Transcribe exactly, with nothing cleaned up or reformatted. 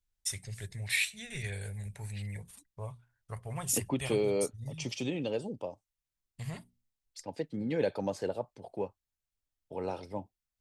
C'est complètement chié, euh, mon pauvre Nino. Tu vois. Alors pour moi, il s'est Écoute, perdu dans euh, sa tu veux vie. que je te donne une raison ou pas? Mhm. Parce qu'en fait, Nino, il a commencé le rap pourquoi? Pour l'argent.